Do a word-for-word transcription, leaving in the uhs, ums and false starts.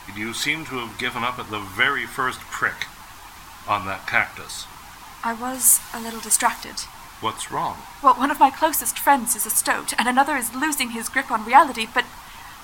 You seem to have given up at the very first prick on that cactus. I was a little distracted. What's wrong? Well, one of my closest friends is a stoat, and another is losing his grip on reality, but